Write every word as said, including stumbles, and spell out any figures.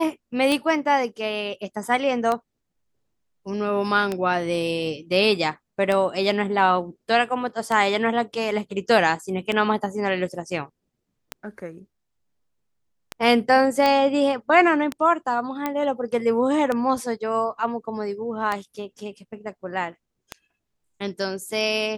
me di cuenta de que está saliendo un nuevo manga de, de ella, pero ella no es la autora como, o sea, ella no es la que, la escritora, sino que nomás está haciendo la ilustración. Ok. Entonces dije, bueno, no importa, vamos a leerlo porque el dibujo es hermoso, yo amo cómo dibuja, es que, que, que espectacular. Entonces